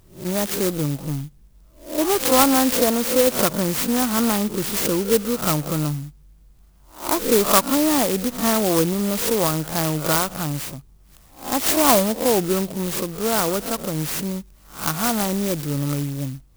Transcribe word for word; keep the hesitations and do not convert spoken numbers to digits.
Nyate benkum. Obeto anante no so etwa kwansia hanan kosi sɛ wobeduru kanko no. Afei fakwan a edi kan wɔ wanim no so wɔn kan ugaa kan so. Atwa wo ho kɔ obenkum so bra a wɔtwa kwansia ahanan ne aduonu mayiem.